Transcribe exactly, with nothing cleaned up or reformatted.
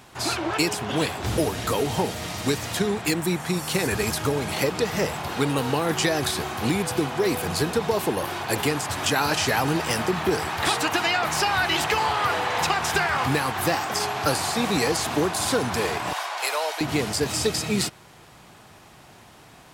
It's win or go home, with two M V P candidates going head-to-head when Lamar Jackson leads the Ravens into Buffalo against Josh Allen and the Bills. Cuts it to the outside. He's gone. Touchdown. Now that's a C B S Sports Sunday. It all begins at six Eastern.